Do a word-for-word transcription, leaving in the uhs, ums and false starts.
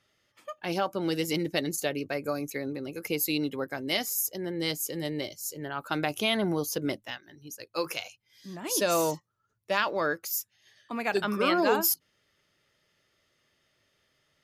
I help him with his independent study by going through and being like, okay, so you need to work on this and then this and then this. And then I'll come back in and we'll submit them. And he's like, okay. Nice. So that works. Oh my God. The Amanda. Girls-